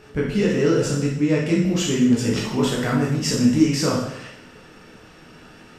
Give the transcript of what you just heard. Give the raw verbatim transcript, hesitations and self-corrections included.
Papir er lavet af sådan lidt mere genbrugsvenlig materiale. Det kunne også være gamle aviser, men det er ikke så